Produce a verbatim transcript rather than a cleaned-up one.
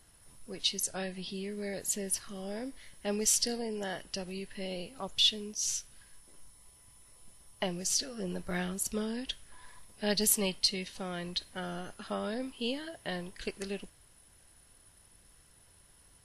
which is over here where it says home, and we're still in that W P options, and we're still in the browse mode. I just need to find uh, home here and click the little